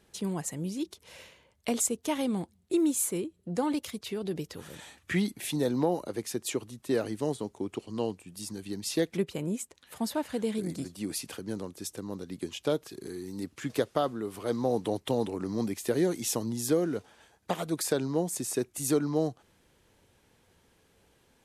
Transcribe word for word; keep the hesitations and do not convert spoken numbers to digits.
à sa musique, elle s'est carrément immiscée dans l'écriture de Beethoven. Puis, finalement, avec cette surdité arrivant, donc au tournant du dix-neuvième siècle... Le pianiste François-Frédéric Guy. Il le dit aussi très bien dans le testament d'Heiligenstadt, euh, il n'est plus capable vraiment d'entendre le monde extérieur, il s'en isole. Paradoxalement, c'est cet isolement